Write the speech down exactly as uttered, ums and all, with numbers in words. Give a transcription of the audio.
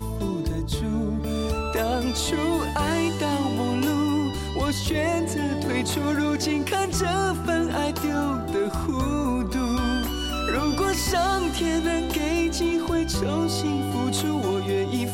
的住，当初爱到末路，我选择退出，如今看这份爱丢的糊涂。如果上天能给机会重新付出，我愿意